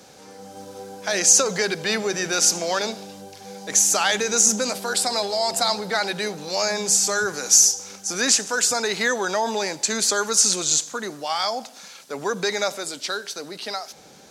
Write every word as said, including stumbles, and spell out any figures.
Hey, it's so good to be with you this morning. Excited. This has been the first time in a long time we've gotten to do one service. So this is your first Sunday here. We're normally in two services, which is pretty wild, that we're big enough as a church that we cannot